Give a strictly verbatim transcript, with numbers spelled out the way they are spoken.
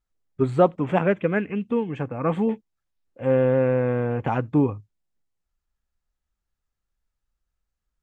بالظبط. وفي حاجات كمان انتوا مش هتعرفوا آه تعدوها.